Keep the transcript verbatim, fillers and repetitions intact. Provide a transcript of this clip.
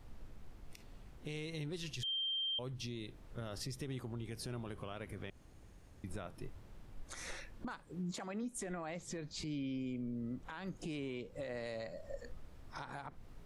E, e invece ci sono oggi uh, sistemi di comunicazione molecolare che vengono utilizzati. Ma diciamo iniziano a esserci anche eh, a,